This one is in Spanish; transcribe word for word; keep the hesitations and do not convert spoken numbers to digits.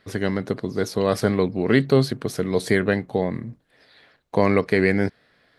Básicamente, pues de eso hacen los burritos y pues se los sirven con, con lo que vienen.